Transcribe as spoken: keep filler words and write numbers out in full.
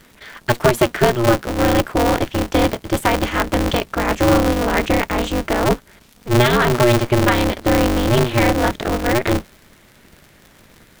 Of course, it could look really cool if you did decide to have them get gradually larger as you go. Now I'm going to combine the remaining hair left over and